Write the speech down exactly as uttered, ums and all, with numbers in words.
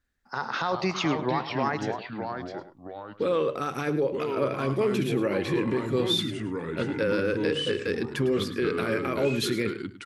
Uh, how did you, how write, did you write, write, it? write it? Well, I, I, I wanted to write it because uh, uh, towards uh, I obviously get